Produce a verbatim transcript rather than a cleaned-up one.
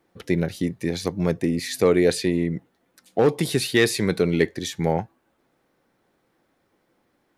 από την αρχή της, ας το πούμε, της ιστορίας, η... ό,τι είχε σχέση με τον ηλεκτρισμό